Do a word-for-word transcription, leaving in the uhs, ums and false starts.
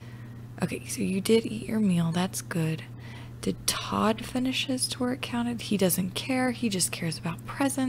Okay, so you did eat your meal. That's good. Did Todd finish his tour? It counted? He doesn't care. He just cares about presents.